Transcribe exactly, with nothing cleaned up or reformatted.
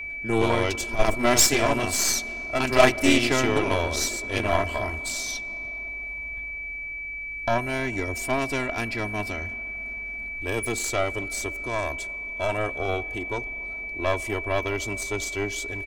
Lord, have mercy on us, and write these your laws in our hearts. Honour your father and your mother. Live as servants of God. Honour all people. Love your brothers and sisters in